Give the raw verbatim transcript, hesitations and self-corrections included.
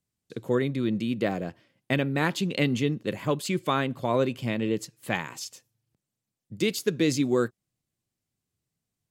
according to Indeed data, and a matching engine that helps you find quality candidates fast. Ditch the busy work